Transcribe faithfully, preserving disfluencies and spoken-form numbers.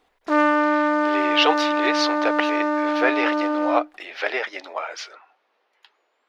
Les gentilés sont appelés valériénois et valériénoises.